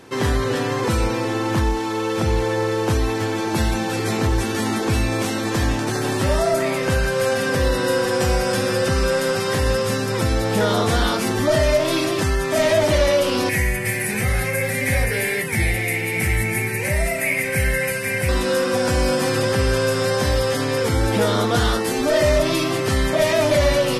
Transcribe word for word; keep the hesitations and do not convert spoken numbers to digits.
Come out and play, hey, hey.